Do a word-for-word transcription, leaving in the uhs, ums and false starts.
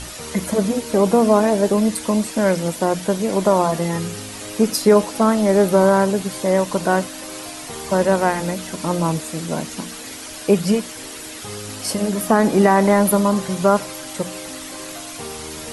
E tabii ki o da var. Evet, onu hiç konuşmuyoruz mesela. Tabii o da var yani. Hiç yoktan yere zararlı bir şeye o kadar para vermek çok anlamsız zaten. Eci, şimdi sen ilerleyen zamanda bu çok